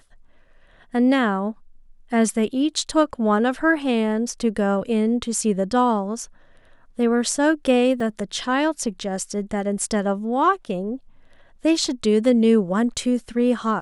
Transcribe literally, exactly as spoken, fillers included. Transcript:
And now, as they each took one of her hands to go in to see the dolls, they were so gay that the child suggested that instead of walking, they should do the new one, two, three hop.